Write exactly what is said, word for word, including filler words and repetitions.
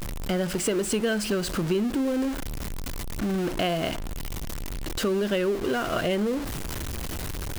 Er der for eksempel sikkerhedslås på vinduerne? Af tunge reoler og andet?